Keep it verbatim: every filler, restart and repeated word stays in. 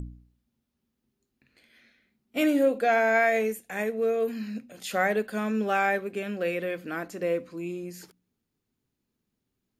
Anywho, guys, I will try to come live again later. If not today, please